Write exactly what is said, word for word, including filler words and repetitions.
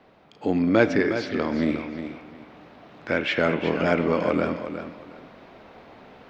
امت اسلامی در شرق و غرب عالم